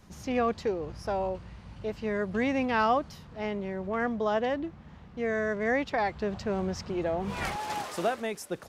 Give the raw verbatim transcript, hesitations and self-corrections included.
C O two. So if you're breathing out and you're warm-blooded, you're very attractive to a mosquito. So that makes the